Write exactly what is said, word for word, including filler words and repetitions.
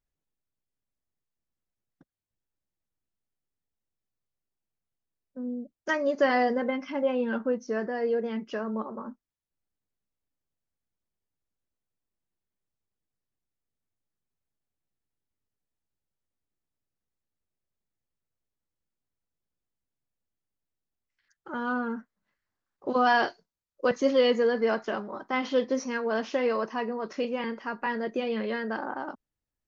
嗯，那你在那边看电影会觉得有点折磨吗？啊，我我其实也觉得比较折磨，但是之前我的舍友他给我推荐他办的电影院的